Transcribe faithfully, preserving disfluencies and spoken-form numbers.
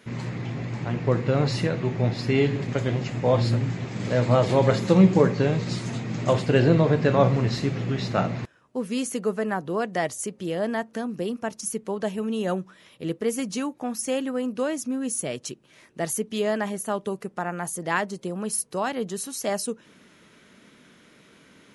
a importância do Conselho para que a gente possa levar as obras tão importantes aos trezentos e noventa e nove municípios do estado. O vice-governador Darcy Piana também participou da reunião. Ele presidiu o Conselho em dois mil e sete. Darcy Piana ressaltou que o Paraná Cidade tem uma história de sucesso